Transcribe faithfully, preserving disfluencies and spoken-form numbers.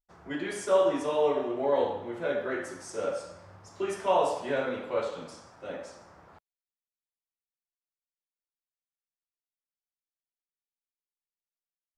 We do sell these all over the world. We've had great success. So please call us if you have any questions. Thanks.